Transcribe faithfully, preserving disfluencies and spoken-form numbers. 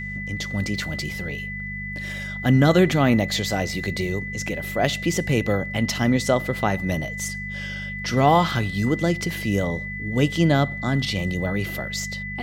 in twenty twenty-three. Another drawing exercise you could do is get a fresh piece of paper and time yourself for five minutes. Draw how you would like to feel waking up on January first.